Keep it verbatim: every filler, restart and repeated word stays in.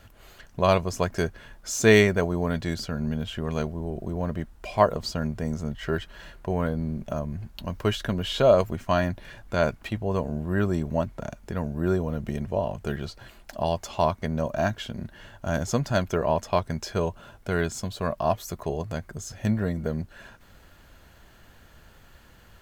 A lot of us like to say that we want to do certain ministry, or like we we want to be part of certain things in the church, but when um, when push comes to shove, we find that people don't really want that. They don't really want to be involved. They're just all talk and no action. Uh, and sometimes they're all talk until there is some sort of obstacle that is hindering them